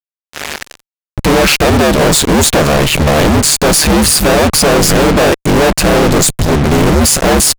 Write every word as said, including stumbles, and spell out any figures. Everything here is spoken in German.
Der Standard aus Österreich meint, das Hilfswerk sei selber eher Teil des Problems als